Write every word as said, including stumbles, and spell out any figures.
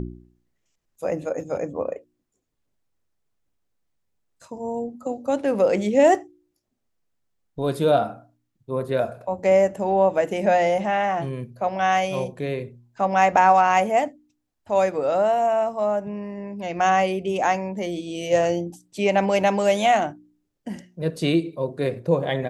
Vợi vợi vợi vợi. Không, không có từ vợi gì hết. Thua chưa? Thua chưa? Ok, thua. Vậy thì Huệ ha. Ừ. Không ai Ok. không ai bao ai hết. Thôi bữa hôm- ngày mai đi Anh thì ờ, chia năm mươi năm mươi nhá. Nhất trí. Ok. Thôi anh